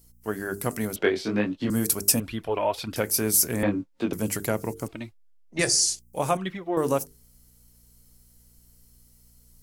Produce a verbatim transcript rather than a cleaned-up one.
where your company was based, and then you moved with ten people to Austin, Texas, and did the venture capital company? Yes. Well, how many people were left